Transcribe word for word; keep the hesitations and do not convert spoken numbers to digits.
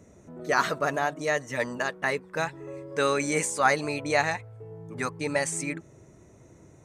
क्या बना दिया झंडा टाइप का। तो ये सॉइल मीडिया है जो कि मैं सीड